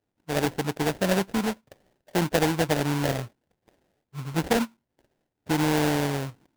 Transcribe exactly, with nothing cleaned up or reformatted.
de la Región de Investigación de Chile, Punta Arenas de la misma institución. Tiene